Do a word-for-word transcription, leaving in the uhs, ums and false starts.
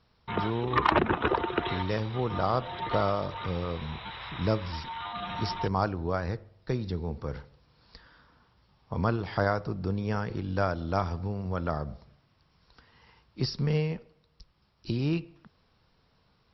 जो लहवो लाब का लफ्ज़ इस्तेमाल हुआ है कई जगहों पर, अमल हयातुद दुनिया इल्ला लहवुन व लाब, इसमें एक